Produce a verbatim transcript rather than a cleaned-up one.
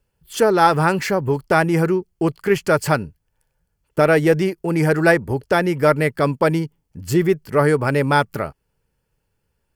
उच्च लाभांश भुक्तानीहरू उत्कृष्ट छन्, तर यदि उनीहरूलाई भुक्तानी गर्ने कम्पनी जीवित रह्यो भने मात्र।